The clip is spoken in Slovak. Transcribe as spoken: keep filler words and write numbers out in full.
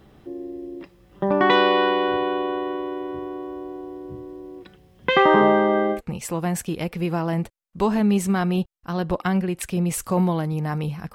Slovenský ekvivalent bohemizmami alebo anglickými skomoleninami, ako